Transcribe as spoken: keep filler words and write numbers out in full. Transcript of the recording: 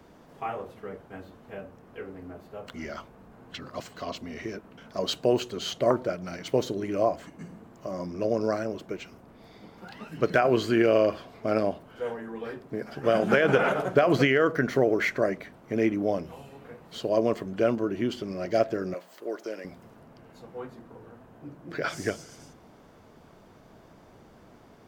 pilot strike mess, had everything messed up. Yeah, sure enough, cost me a hit. I was supposed to start that night, supposed to lead off. Um, Nolan Ryan was pitching. But that was the, uh, I know. Is that why you were late? Yeah, well, they had the, that was the air controller strike in eighty-one. Oh, okay. So I went from Denver to Houston, and I got there in the fourth inning. It's a Boise program. Yeah, yeah.